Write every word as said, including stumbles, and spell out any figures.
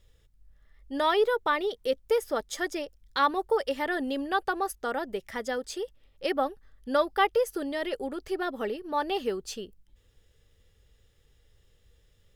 ନଈର ପାଣି ଏତେ ସ୍ୱଚ୍ଛ ଯେ ଆମକୁ ଏହାର ନିମ୍ନତମ ସ୍ତର ଦେଖାଯାଉଛି ଏବଂ ନୌକାଟି ଶୂନ୍ୟରେ ଉଡ଼ୁଥିବା ଭଳି ମନେହେଉଛି ।